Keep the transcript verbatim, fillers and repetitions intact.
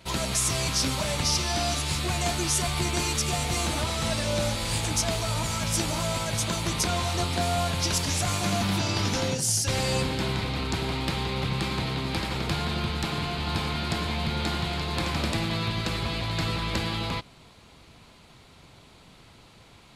Situations when every second it's getting harder, until the hearts of hearts will be torn apart, just cause I don't feel the same.